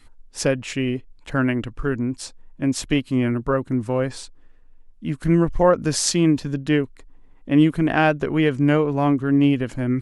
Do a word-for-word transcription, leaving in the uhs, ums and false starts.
said she, turning to Prudence, and speaking in a broken voice. "You can report this scene to the Duke, and you can add that we have no longer need of him.